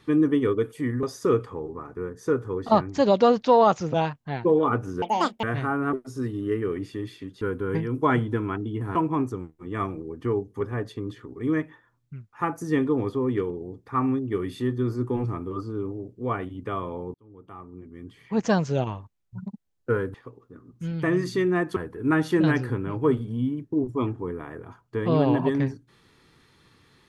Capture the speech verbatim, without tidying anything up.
因为那边有个聚落社头吧，对不对？社头乡。哦，社头都是做袜子的、啊，哎、做袜子的。对，他他们是也有一些需求，对对，因为外移的蛮厉害，状况怎么样我就不太清楚，因为他之前跟我说有他们有一些就是工厂都是外移到中国大陆那边去。会这样子哦。对，这样子，嗯、但是现在做的，那现在可能会移一部分回来了，对，因为那边。哦